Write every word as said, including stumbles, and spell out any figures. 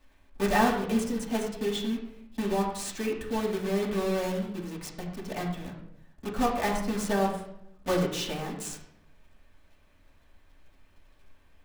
Without an instant's hesitation, he walked straight toward the very doorway he was expected to enter. Lecoq asked himself, was it chance?